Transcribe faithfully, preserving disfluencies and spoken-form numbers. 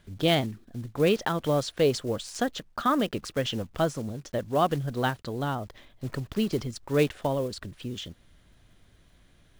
again, and the great outlaw's face wore such a comic expression of puzzlement that Robin Hood laughed aloud and completed his great follower's confusion.